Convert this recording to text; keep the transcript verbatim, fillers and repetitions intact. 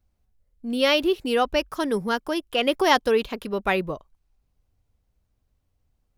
ন্যায়াধীশ নিৰপেক্ষ নোহোৱাকৈ কেনেকৈ আঁতৰি থাকিব পাৰিব?